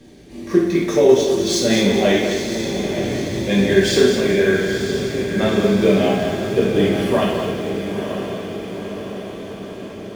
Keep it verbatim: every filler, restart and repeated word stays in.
Pretty close to the same height, and you're certainly there, none of them gonna hit the front